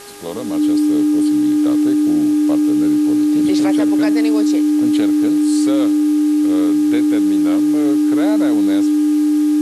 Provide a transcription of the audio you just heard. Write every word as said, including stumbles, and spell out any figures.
Explorăm această posibilitate cu partenerii politici. Deci v-ați apucat de negocieri. Încercând să uh, determinăm uh, crearea unei